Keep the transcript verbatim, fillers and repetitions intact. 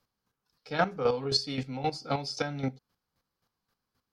Campbell received Most Outstanding Player.